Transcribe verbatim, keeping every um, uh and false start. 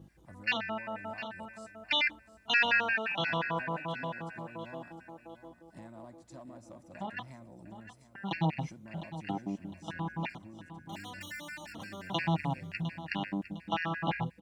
are very rewarding outlets. And I like to tell myself that I can handle the worst should my observations prove to be